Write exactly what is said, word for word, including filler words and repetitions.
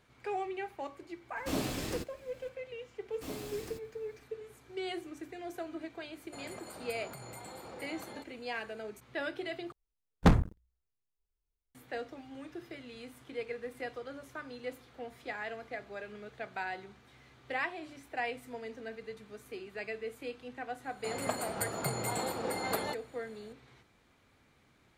com a minha foto de parto. Eu tô muito feliz, tipo assim, muito, muito, muito feliz mesmo. Vocês têm noção do reconhecimento que é ter sido premiada na audição? Então eu queria vir eu tô muito feliz, queria agradecer a todas as famílias que confiaram até agora no meu trabalho pra registrar esse momento na vida de vocês, agradecer quem tava sabendo que tava participando por mim.